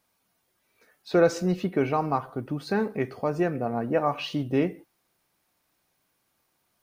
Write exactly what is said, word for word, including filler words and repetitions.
Cela signifie que Jean-Marc Toussaint est troisième dans la hiérarchie des .